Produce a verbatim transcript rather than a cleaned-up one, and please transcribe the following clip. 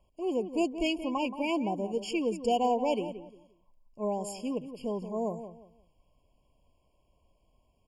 It was a good thing for my grandmother that she was dead already, or else he would have killed her.